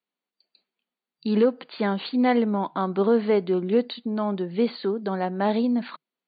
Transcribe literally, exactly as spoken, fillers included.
Il obtient finalement un brevet de lieutenant de vaisseau dans la marine française.